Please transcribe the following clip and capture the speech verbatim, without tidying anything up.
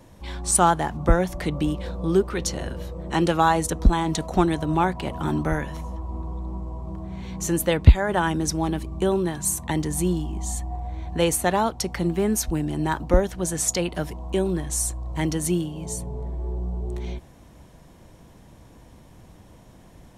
saw that birth could be lucrative, and devised a plan to corner the market on birth. Since their paradigm is one of illness and disease, they set out to convince women that birth was a state of illness and disease.